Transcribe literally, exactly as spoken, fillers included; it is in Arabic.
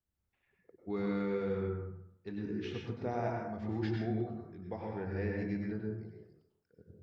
والشط بتاعها ما فيهوش موج، البحر هادي جدا يعني.